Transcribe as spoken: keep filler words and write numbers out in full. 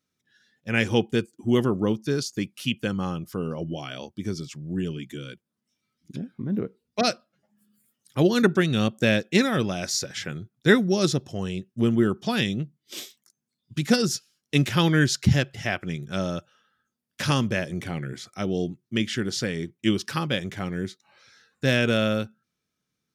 And I hope that whoever wrote this, they keep them on for a while because it's really good. Yeah, I'm into it. But I wanted to bring up that in our last session, there was a point when we were playing, because encounters kept happening, uh, combat encounters. I will make sure to say it was combat encounters that uh,